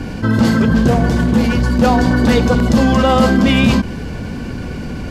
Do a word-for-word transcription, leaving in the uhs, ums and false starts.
But don't, please don't make a fool of me.